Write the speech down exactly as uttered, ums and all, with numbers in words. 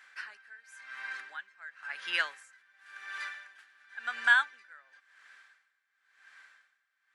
hikers, one part high heels. I'm a mountain girl.